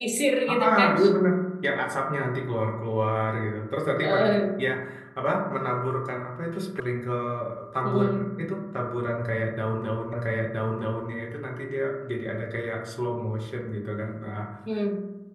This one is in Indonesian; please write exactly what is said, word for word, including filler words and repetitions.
isir gitu ah, kan. Iya benar. Yang asapnya nanti keluar-keluar gitu. Terus nanti uh. ya apa menaburkan apa itu sprinkle tabur hmm. itu taburan kayak daun-daun kayak daun-daunnya itu nanti dia jadi ada kayak slow motion gitu kan. Nah, hmm.